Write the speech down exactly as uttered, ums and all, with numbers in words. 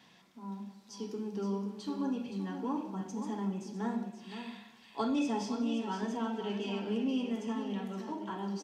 어, 지금도 충분히 빛나고 멋진 사람이지만 언니 자신이 많은 사람들에게 의미 있는 사람이란 걸 꼭 알아주세요.